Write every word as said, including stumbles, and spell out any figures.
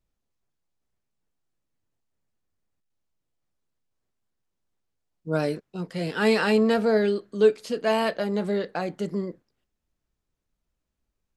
Right. Okay. I I never looked at that. I never I didn't